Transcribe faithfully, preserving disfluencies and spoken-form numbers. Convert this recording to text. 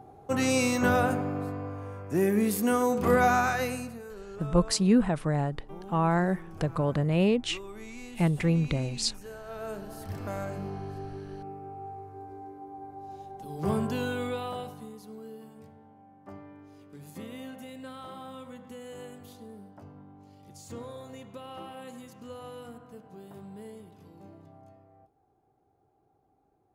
There is no brighter. The books you have read are The Golden Age and Dream Days.